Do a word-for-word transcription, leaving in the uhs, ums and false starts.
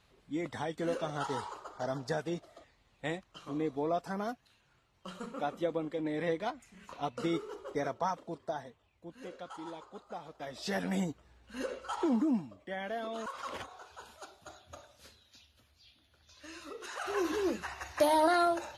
ये ढाई किलो कहाँ थे हरामजादी हैं? उन्हें बोला था ना कातिया बनकर नहीं रहेगा। अब देख तेरा बाप कुत्ता है, कुत्ते का पिल्ला कुत्ता होता है, शेर नहीं। डुम डुम टेढ़े हो टेढ़े